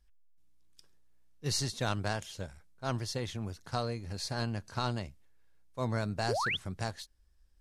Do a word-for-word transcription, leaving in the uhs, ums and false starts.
This is John Batchelor. Conversation with colleague Hassan Haqqani, former ambassador from Pakistan.